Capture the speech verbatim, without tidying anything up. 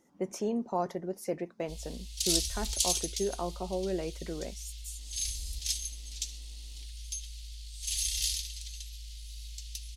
the team parted with Cedric Benson, who was cut after two alcohol-related arrests.